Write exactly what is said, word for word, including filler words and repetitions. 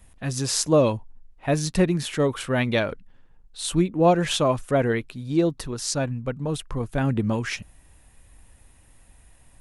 as the slow, hesitating strokes rang out, Sweetwater saw Frederick yield to a sudden but most profound emotion.